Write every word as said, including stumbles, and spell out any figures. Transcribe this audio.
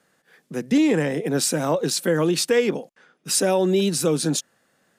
The D N A in a cell is fairly stable. The cell needs those instructions